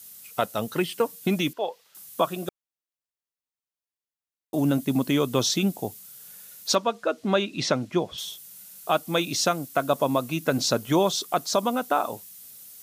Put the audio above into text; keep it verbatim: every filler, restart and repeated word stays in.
at ang Kristo? Hindi po. Pakinggan unang Timoteo two five. Sapagkat may isang Diyos at may isang tagapamagitan sa Diyos at sa mga tao,